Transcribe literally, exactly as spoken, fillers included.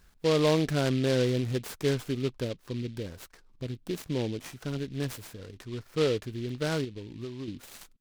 For a long time Marion had scarcely looked up from the desk, but at this moment she found it necessary to refer to the invaluable Larousse.